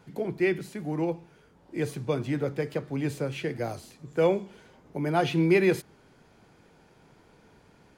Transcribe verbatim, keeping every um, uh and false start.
Conteve, segurou esse bandido até que a polícia chegasse. Então, homenagem merecida.